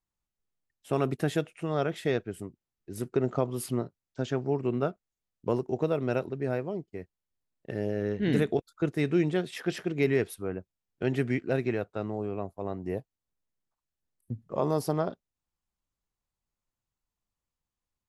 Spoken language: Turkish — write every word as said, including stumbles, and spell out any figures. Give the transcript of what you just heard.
Sonra bir taşa tutunarak şey yapıyorsun. Zıpkının kabzasını taşa vurduğunda balık o kadar meraklı bir hayvan ki ee, Hmm. direkt o tıkırtıyı duyunca şıkır şıkır geliyor hepsi böyle. Önce büyükler geliyor hatta ne oluyor lan falan diye. Ondan sonra